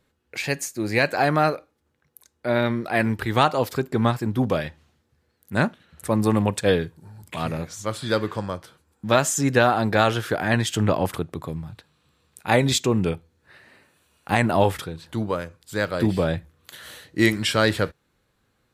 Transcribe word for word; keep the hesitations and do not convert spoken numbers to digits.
schätzt du? Sie hat einmal ähm, einen Privatauftritt gemacht in Dubai. Ne? Von so einem Hotel okay. war das. Was sie da bekommen hat. Was sie da an Gage für eine Stunde Auftritt bekommen hat. Eine Stunde. Ein Auftritt. Dubai. Sehr reich. Dubai. Irgendein Scheich hat